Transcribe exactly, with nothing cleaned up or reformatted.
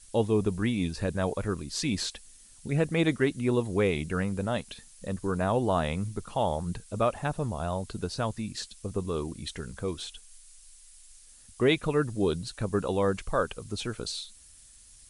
Although the breeze had now utterly ceased, we had made a great deal of way during the night, and were now lying becalmed about half a mile to the southeast of the low eastern coast. Grey-coloured woods covered a large part of the surface.